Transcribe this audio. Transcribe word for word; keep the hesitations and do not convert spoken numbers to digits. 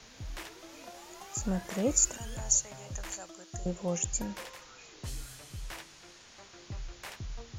Смотреть «Страна советов. Забытые вожди».